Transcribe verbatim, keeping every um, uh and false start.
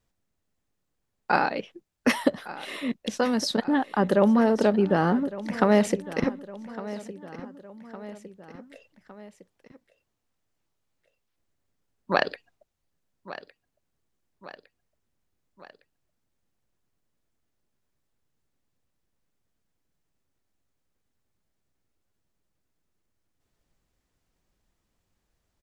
Ay, eso me suena a trauma de otra vida, ¿eh? Déjame decirte. Déjame decirte. Déjame decirte. Déjame decirte. Vale, vale, vale, vale.